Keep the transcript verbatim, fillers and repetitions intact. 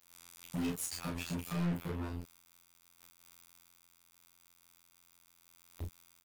Jetzt habe ich den Faden verloren.